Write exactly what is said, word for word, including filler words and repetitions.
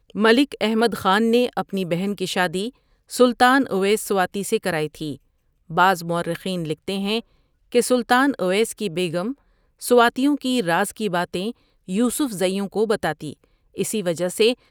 ملک احمد خان نے اپنی بہن کی شادی سلطان اویس سواتی سے کرائی تھی بعض مورخین لکھتے ہیں کہ سلطان اویس کی بیگم سواتیوں کی راز کی باتیں یوسفزئیوں کو بتاتی اسی وجہ سے